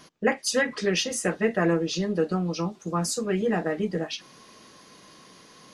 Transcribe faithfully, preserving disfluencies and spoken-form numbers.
L'actuel clocher servait à l'origine de donjon pouvant surveiller la vallée de la Charente.